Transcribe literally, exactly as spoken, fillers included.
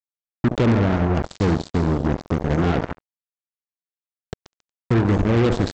cámara a las seis en el programa. El guerrero se